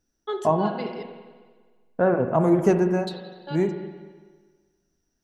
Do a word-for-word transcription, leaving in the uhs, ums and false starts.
Mantıklı Ama bir evet, ama ülkede de fikir. Evet. büyük